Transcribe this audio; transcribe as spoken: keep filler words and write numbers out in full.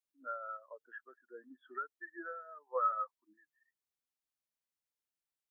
آتش‌بسی دائمی صورت بگیره و خونریزی.